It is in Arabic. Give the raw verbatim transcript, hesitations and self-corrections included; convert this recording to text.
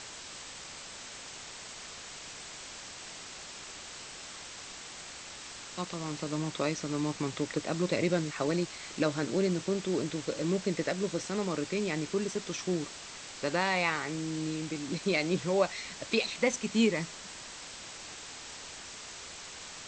آه طبعًا صدمات وأي صدمات، ما أنتم بتتقابلوا تقريبًا حوالي لو هنقول إن كنتم أنتم ف ممكن تتقابلوا في السنة مرتين، يعني كل ست شهور، فده يعني بال يعني اللي هو في أحداث كتيرة.